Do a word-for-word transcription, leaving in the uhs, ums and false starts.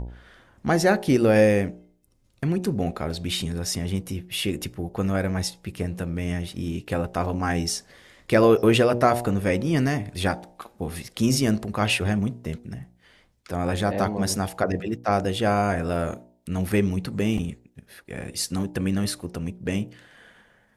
Mas é aquilo, é. É muito bom, cara, os bichinhos, assim, a gente chega, tipo, quando eu era mais pequeno também, a- e que ela tava mais, que ela, hoje ela tá ficando velhinha, né, já, pô, quinze anos pra um cachorro é muito tempo, né, então ela já É, tá começando mano. a ficar debilitada já, ela não vê muito bem, é, isso não, também não escuta muito bem,